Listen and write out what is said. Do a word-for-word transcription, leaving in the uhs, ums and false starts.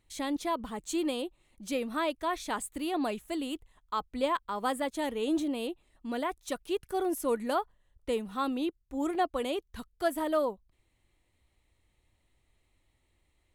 प्रशांतच्या भाचीने जेव्हा एका शास्त्रीय मैफलीत आपल्या आवाजाच्या रेंजने मला चकित करून सोडलं तेव्हा मी पूर्णपणे थक्क झालो.